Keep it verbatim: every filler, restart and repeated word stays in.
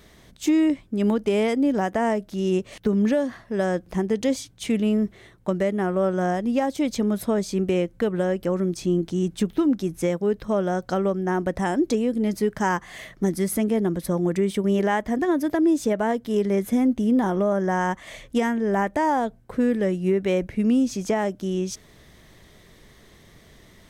주 니모데 니라다기 둠르 러 탄드르 추링 곰베나로라 니야추 치무소 신베 급러 겨름친기 죽둠기 제고 토러 갈롬남바탄 제유그네주카 먼저 생게 넘버서我就用啦谈谈这当面写吧给来参迪拿罗啦让拉大开了预备平民시작이